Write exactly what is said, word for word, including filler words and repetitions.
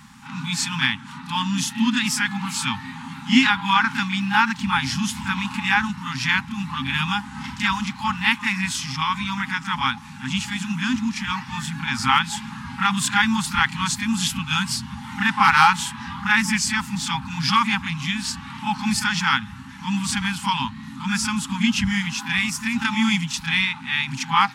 do ensino médio. Então, o aluno estuda e sai com profissão. E agora também, nada que mais justo, também criar um projeto, um programa, que é onde conecta esse jovem ao mercado de trabalho. A gente fez um grande mutirão com os empresários para buscar e mostrar que nós temos estudantes preparados para exercer a função como jovem aprendiz ou como estagiário. Como você mesmo falou, começamos com vinte mil em vinte e três, trinta mil em vinte e três, é, em vinte e quatro,